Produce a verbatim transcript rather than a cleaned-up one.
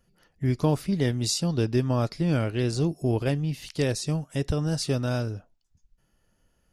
lui confie la mission de démanteler un réseau aux ramifications internationales.